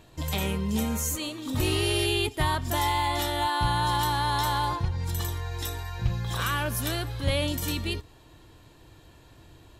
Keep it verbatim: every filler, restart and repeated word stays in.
And you seem Vita Bella. Ours will play T V.